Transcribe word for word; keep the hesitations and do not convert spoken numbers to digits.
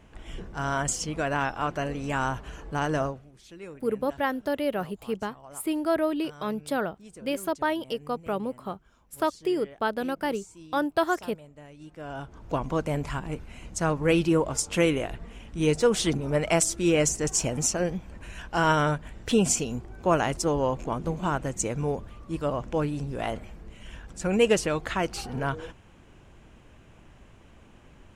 ପୂର୍ବ ପ୍ରାନ୍ତରେ ରହିଥିବା ସିଙ୍ଗରୌଲି ଅଞ୍ଚଳ ଦେଶ ପାଇଁ ଏକ ପ୍ରମୁଖ ଶକ୍ତି ଉତ୍ପାଦନକାରୀ ଅନ୍ତଃକ୍ଷେତ୍ର।